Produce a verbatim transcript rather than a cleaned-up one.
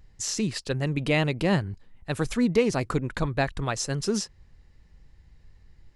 It ceased and then began again, and for three days I couldn't come back to my senses.